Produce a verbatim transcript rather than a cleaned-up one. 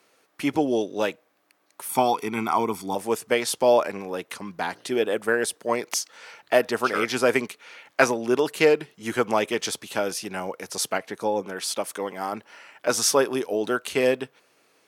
people will, like, fall in and out of love with baseball and, like, come back to it at various points at different sure. ages. I think as a little kid, you can like it just because, you know, it's a spectacle and there's stuff going on. As a slightly older kid,